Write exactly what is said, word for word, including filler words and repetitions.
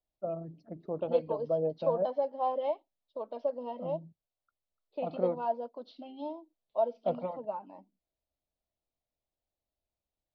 अ, एक छोटा सा देखो, इस डब्बा जैसा है। छोटा सा घर है, छोटा सा घर है, अम, खिड़की अखरोट। दरवाजा कुछ नहीं है, और इसके अंदर अखरोट। खजाना है।